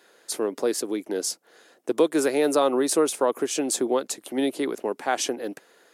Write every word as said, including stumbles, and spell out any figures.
from a place of weakness. The book is a hands-on resource for all Christians who want to communicate with more passion and